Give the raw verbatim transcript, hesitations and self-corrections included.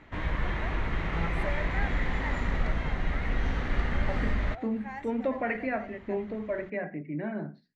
तुम तुम तो पढ़ के आती तुम तो पढ़ के आती थी ना।